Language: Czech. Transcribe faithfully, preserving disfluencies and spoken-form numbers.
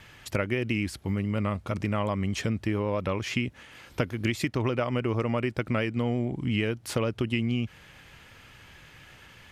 tragédií, vzpomeňme na kardinála Mincentyho a další, tak když si tohle dáme dohromady, tak najednou je celé to dění